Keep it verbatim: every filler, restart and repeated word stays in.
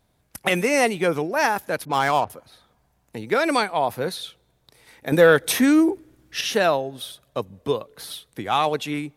And then you go to the left, that's my office. And you go into my office, and there are two shelves of books, theology,